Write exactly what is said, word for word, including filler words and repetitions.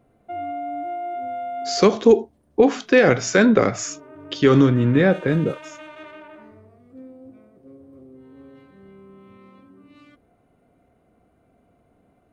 Sorto ofte elsendas, kion oni ne atendas.